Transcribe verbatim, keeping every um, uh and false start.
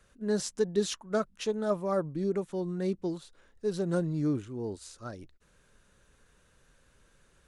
witness the destruction of our beautiful Naples is an unusual sight.